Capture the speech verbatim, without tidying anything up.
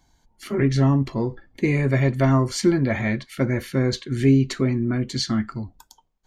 For example, the overhead valve cylinder head for their first V-twin motorcycle.